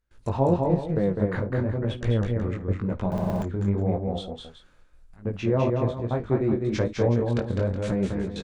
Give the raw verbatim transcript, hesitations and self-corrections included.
The whole history of the Cumbernauld Pyramid was written upon gloomy walls, and the geologist likely to take joint and then favours.